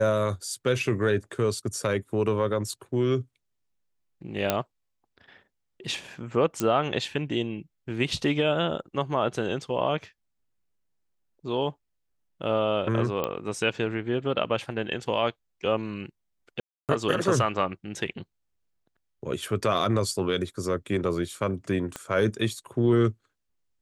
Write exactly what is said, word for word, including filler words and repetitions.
der Special Grade Curse gezeigt wurde, war ganz cool. Ja. Ich würde sagen, ich finde ihn wichtiger nochmal als ein Intro-Arc. So. Äh, Mhm. Also, dass sehr viel revealed wird, aber ich fand den Intro-Arc ähm, also interessanter, einen Ticken. Boah, ich würde da andersrum ehrlich gesagt gehen. Also ich fand den Fight echt cool.